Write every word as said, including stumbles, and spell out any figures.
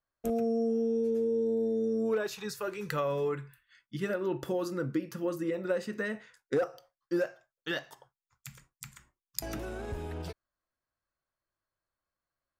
Ooh, that shit is fucking cold. You hear that little pause in the beat towards the end of that shit there?